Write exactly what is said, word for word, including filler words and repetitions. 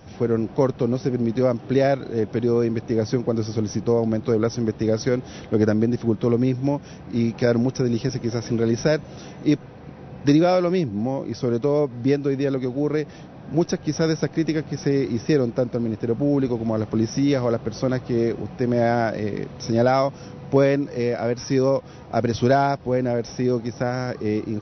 fueron cortos, no se permitió ampliar el periodo de investigación cuando se solicitó aumento de plazo de investigación, lo que también dificultó lo mismo y quedaron muchas diligencias quizás sin realizar. Y derivado de lo mismo, y sobre todo viendo hoy día lo que ocurre, muchas quizás de esas críticas que se hicieron tanto al Ministerio Público como a las policías o a las personas que usted me ha eh, señalado, pueden eh, haber sido apresuradas, pueden haber sido quizás eh,